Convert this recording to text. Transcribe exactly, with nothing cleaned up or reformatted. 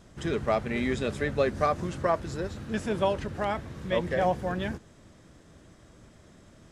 To the prop, and you're using a three-blade prop. Whose prop is this? This is Ultra Prop, made okay. in California.